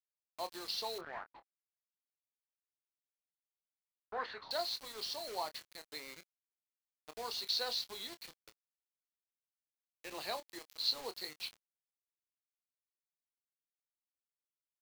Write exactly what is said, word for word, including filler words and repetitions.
of your soul watch. The more successful your soul watcher can be, the more successful you can be. It'll help you, facilitate you.